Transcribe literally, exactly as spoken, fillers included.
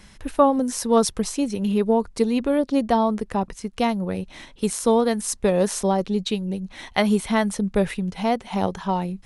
Performance was proceeding. He walked deliberately down the carpeted gangway, his sword and spurs slightly jingling, and his handsome perfumed head held high.